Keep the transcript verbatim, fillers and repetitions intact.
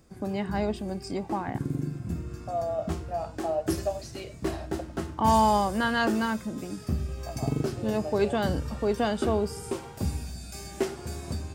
你还有什么计划呀？呃，那呃吃东西。哦，那那那肯定，就是回转回转寿司。